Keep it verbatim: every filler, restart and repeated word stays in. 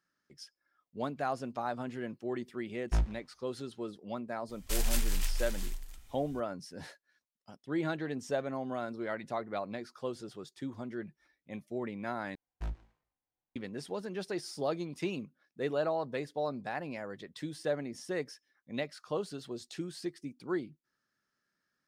one thousand five hundred forty-three hits. Next closest was one thousand four hundred seventy. Home runs, three hundred seven home runs we already talked about. Next closest was two hundred forty-nine. Even this wasn't just a slugging team. They led all of baseball in batting average at two seventy-six. The next closest was two sixty-three.